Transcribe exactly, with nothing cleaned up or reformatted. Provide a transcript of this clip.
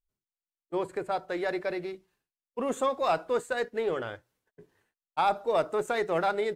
जोश के साथ तैयारी करेगी। पुरुषों को हतोत्साहित नहीं होना है, आपको हतोत्साहित होना नहीं,